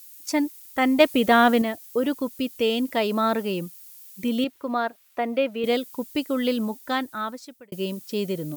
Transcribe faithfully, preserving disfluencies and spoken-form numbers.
അച്ഛൻ തന്റെ പിതാവിന് ഒരു കുപ്പി തേൻ കൈമാറുകയും ദിലീപ് കുമാർ തന്റെ വിരൽ കുപ്പിക്കുള്ളിൽ മുക്കാൻ ആവശ്യപ്പെടുകയും ചെയ്തിരുന്നു.